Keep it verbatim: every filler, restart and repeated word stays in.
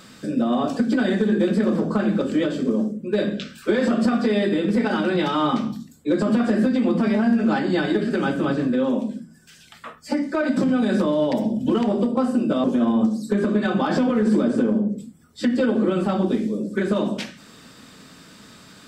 특히나 얘들은 냄새가 독하니까 주의하시고요. 근데 왜 접착제에 냄새가 나느냐, 이거 접착제 쓰지 못하게 하는 거 아니냐 이렇게들 말씀하시는데요. 색깔이 투명해서 물하고 똑같습니다. 보면 그래서 그냥 마셔버릴 수가 있어요. 실제로 그런 사고도 있고요. 그래서